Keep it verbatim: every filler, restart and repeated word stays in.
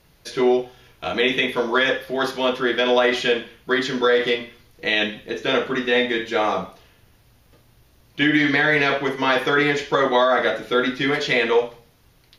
tool. Um, anything from R I T, forcible entry, ventilation, breach and braking, and it's done a pretty dang good job. Due to marrying up with my thirty inch Pro Bar, I got the thirty-two inch handle.